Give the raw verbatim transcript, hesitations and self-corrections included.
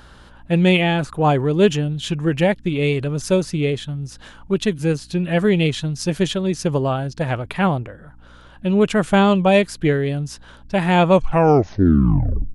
and may ask why religion should reject the aid of associations which exist in every nation sufficiently civilized to have a calendar, and which are found by experience to have a powerful